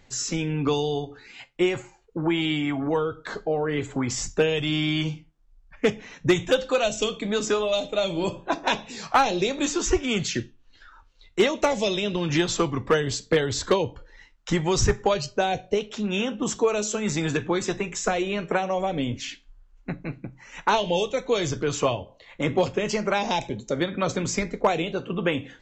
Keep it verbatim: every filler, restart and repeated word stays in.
single, if we work or if we study. Dei tanto coração que meu celular travou. Ah, lembre-se o seguinte, eu estava lendo um dia sobre o Periscope, que você pode dar até quinhentos coraçõezinhos, depois você tem que sair e entrar novamente. Ah, uma outra coisa, pessoal, é importante entrar rápido, tá vendo que nós temos cento e quarenta, tudo bem,